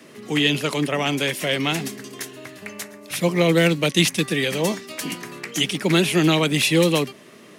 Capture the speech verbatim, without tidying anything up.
oients de Contrabanda F M. Soc l'Albert Batista Triador i aquí comença una nova edició del